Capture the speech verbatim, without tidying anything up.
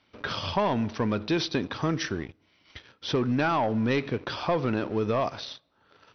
come from a distant country. So now make a covenant with us.